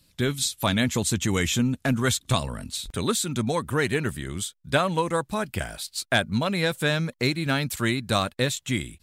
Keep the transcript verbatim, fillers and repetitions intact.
financial situation, and risk tolerance. To listen to more great interviews, download our podcasts at money f m eight nine three dot s g